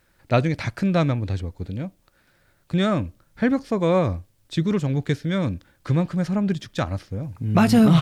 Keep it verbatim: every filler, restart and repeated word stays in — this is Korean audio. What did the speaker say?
나중에 다 큰 다음에 한번 다시 왔거든요. 그냥 해벽사가 지구를 정복했으면 그만큼의 사람들이 죽지 않았어요. 음. 맞아요.